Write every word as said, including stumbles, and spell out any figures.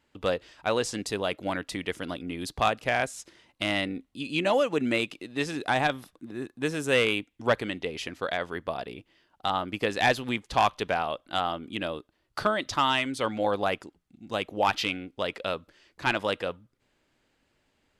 but I listen to like one or two different like news podcasts. And you, you know what would make this is I have this is a recommendation for everybody um, because as we've talked about, um, you know, current times are more like like watching like a kind of like a